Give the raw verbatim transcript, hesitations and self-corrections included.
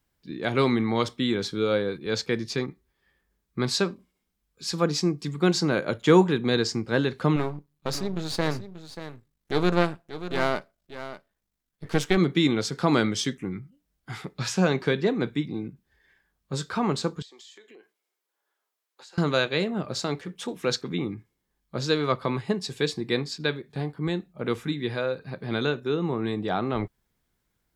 jeg har lånt min mors bil og så videre, jeg, jeg skal de ting. Men så, så var de sådan, de begyndte sådan at, at joke lidt med det, sådan drille lidt, kom nu. Og så lige på så sagde han, jo ved du hvad, jo, ved du jeg, jeg, jeg kører sgu hjem med bilen, og så kommer jeg med cyklen. Og så havde han kørt hjem med bilen, og så kom han så på sin cykel, og så havde han været i Rema, og så havde han købt to flasker vin. Og så da vi var kommet hen til festen igen, så da, vi, da han kom ind, og det var fordi vi havde, han havde lavet væddemål med en af de andre om,